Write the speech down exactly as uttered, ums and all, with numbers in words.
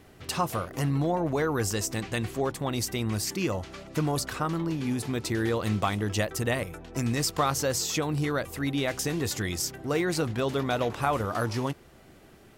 Tougher and more wear-resistant than four twenty stainless steel, the most commonly used material in binder jet today. In this process shown here at three D X Industries, layers of builder metal powder are joined